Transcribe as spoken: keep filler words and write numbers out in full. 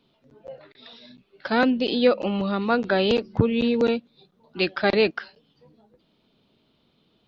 kandi iyo umuhamagaye kuri we reka reka